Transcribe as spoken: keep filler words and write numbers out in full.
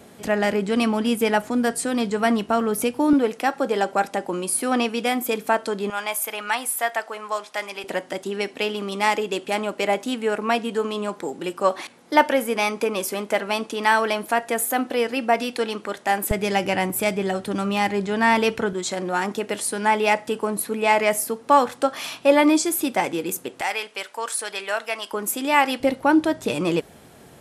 Tra la Regione Molise e la Fondazione Giovanni Paolo secondo, il capo della quarta commissione evidenzia il fatto di non essere mai stata coinvolta nelle trattative preliminari dei piani operativi ormai di dominio pubblico. La Presidente nei suoi interventi in aula infatti ha sempre ribadito l'importanza della garanzia dell'autonomia regionale, producendo anche personali atti consigliari a supporto, e la necessità di rispettare il percorso degli organi consiliari per quanto attiene le